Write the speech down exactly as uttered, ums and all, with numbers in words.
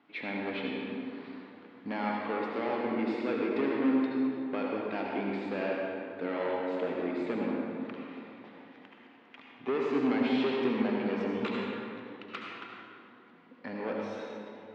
transition. Now, of course, they're all going to be slightly different, but with that being said, they're all slightly similar. This is my shifting mechanism here. And what's